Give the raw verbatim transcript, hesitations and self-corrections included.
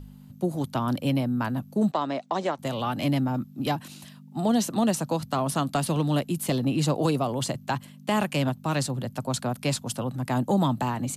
puhutaan enemmän, kumpaa me ajatellaan enemmän ja monessa, monessa kohtaa on saanut, tai se on ollut mulle itselleni iso oivallus, että tärkeimmät parisuhdetta koskevat keskustelut mä käyn oman pääni